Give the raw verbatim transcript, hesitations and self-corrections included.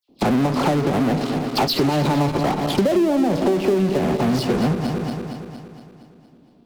ありますかみたいなね、あっち前浜とか左はもう投票みたいな感じですよね。